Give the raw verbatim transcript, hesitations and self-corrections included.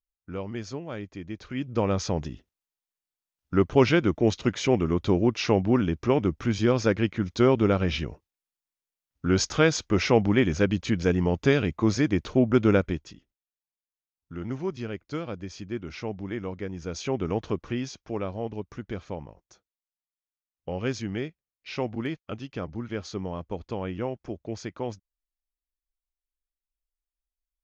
Leur maison a été détruite dans l'incendie. Le projet de construction de l'autoroute chamboule les plans de plusieurs agriculteurs de la région. Le stress peut chambouler les habitudes alimentaires et causer des troubles de l'appétit. Le nouveau directeur a décidé de chambouler l'organisation de l'entreprise pour la rendre plus performante. En résumé, chambouler indique un bouleversement important ayant pour conséquence